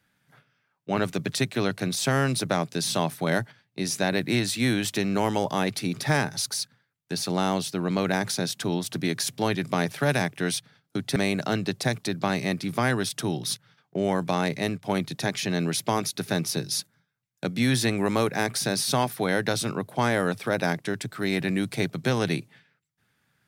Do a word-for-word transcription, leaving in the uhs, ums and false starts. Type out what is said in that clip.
One of the particular concerns about this software is that it is used in normal I T tasks. This allows the remote access tools to be exploited by threat actors who remain undetected by antivirus tools or by endpoint detection and response defenses. Abusing remote access software doesn't require a threat actor to create a new capability.